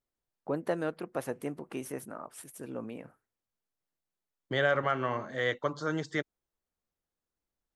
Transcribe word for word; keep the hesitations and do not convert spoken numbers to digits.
Cuéntame otro pasatiempo que dices, no, pues esto es lo mío. Mira, hermano, eh, ¿cuántos años tienes?